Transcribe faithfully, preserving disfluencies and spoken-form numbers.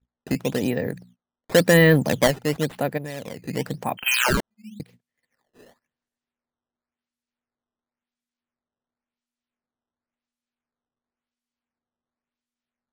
people to either clip in, like life they get stuck in it, like people can pop.